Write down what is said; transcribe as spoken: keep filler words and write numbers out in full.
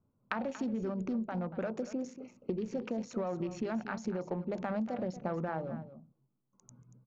Ha recibido un tímpano prótesis y dice que su audición ha sido completamente restaurado.